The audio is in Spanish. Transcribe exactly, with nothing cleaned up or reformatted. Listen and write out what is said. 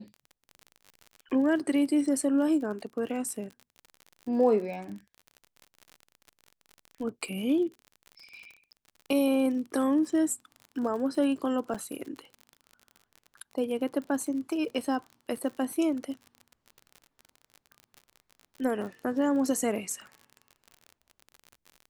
Un artritis de célula gigante podría ser. Muy bien. Ok. Entonces, vamos a seguir con los pacientes. Te llega este paciente, esa, este paciente. No, no, no te vamos a hacer esa.